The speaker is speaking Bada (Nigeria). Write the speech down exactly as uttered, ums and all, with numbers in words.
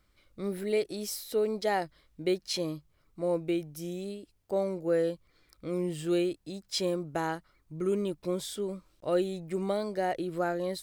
Nvlɛ isonja bɛcɛn mɔbɛdi kɔ́ngwɛ nzue icɛn ba bluni kúnsu ɔyí jumanga ivoiriens